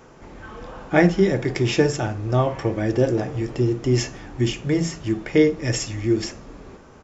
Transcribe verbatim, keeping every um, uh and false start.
I T applications are now provided like utilities, which means you pay as you use.